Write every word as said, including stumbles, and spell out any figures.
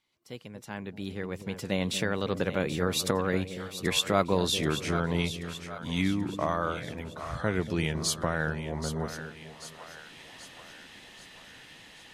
taking the time to be here with me today and share a little bit about your story, your struggles, your journey. You are an incredibly inspiring woman with